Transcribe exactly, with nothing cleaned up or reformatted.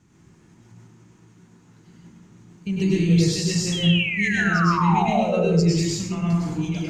In the years since then, he has been meeting other musicians from Korea.